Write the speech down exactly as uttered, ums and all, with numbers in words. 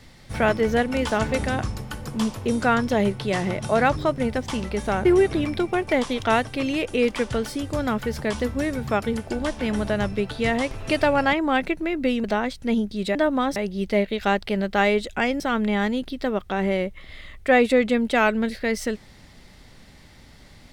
अफराद ज़र में इजाफे का इम्कान जाहिर किया है। और अब खबरें तफसील के साथ। हुई कीमतों पर तहकीकात के लिए ए ट्रिपल सी को नाफिज करते हुए वफाकी हुकूमत ने मुतनब्बे किया है कि तवानाई मार्केट में बेइमदाश्त नहीं की जाएगी। तहकीकात के नताइज आइन सामने आने की तवक्का है। ट्रेजर जिम चार्मर्स का